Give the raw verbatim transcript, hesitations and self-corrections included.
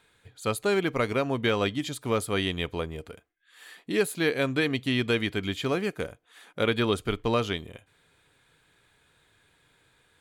составили программу биологического освоения планеты. Если эндемики ядовиты для человека, родилось предположение,